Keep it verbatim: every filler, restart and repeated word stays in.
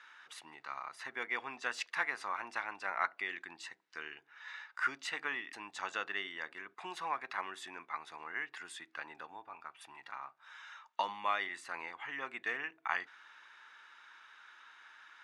새벽에 혼자 식탁에서 한 장 한 장 아껴 읽은 책들, 그 책을 쓴 저자들의 이야기를 풍성하게 담을 수 있는 방송을 들을 수 있다니 너무 반갑습니다. 엄마의 일상에 활력이 될 알...